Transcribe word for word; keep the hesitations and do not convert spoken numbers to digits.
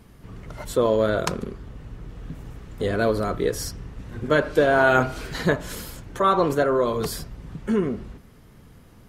So um, yeah, that was obvious. But uh, problems that arose.